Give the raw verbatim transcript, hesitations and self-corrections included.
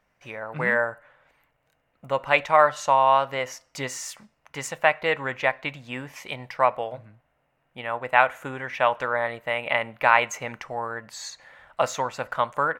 here, mm-hmm. where the Pytar saw this dis disaffected, rejected youth in trouble, mm-hmm. you know, without food or shelter or anything, and guides him towards a source of comfort.